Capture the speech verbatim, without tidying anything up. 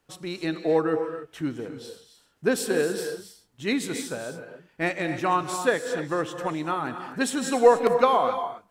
must be in order to this. This is, Jesus said in John six and verse twenty-nine, this is the work of God,